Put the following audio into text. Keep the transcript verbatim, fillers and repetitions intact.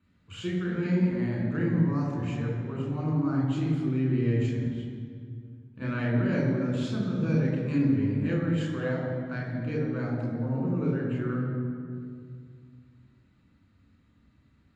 Secretly, a dream of authorship was one of my chief alleviations, and I read with sympathetic envy every scrap I could get about the world of literature